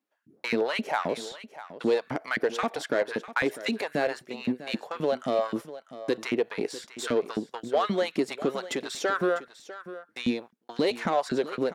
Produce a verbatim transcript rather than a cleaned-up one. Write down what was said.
a lake house, the way that Microsoft describes it, I think of that as being the equivalent of the database. So the one lake is equivalent to the server, the lake house is equivalent